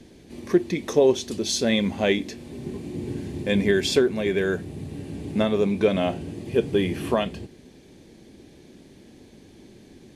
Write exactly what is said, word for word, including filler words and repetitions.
pretty close to the same height in here. Certainly they're none of them gonna hit the front